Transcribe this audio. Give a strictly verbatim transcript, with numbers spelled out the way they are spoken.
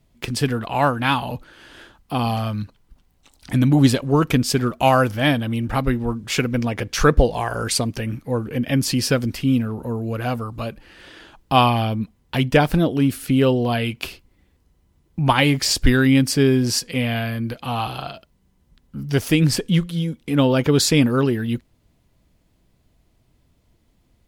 considered R now. Um, and the movies that were considered R then, I mean, probably were, should have been like a triple R or something, or an N C seventeen or, or whatever. But um, I definitely feel like my experiences and uh, the things that you, you, you know, like I was saying earlier, you